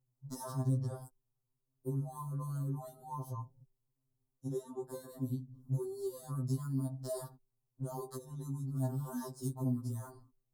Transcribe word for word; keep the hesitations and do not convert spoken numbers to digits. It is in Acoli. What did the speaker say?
Dyak adada olworo longe lweny woko lee mukene-ni gunyero dyang madek dok okelo lewic marac i kom dyang.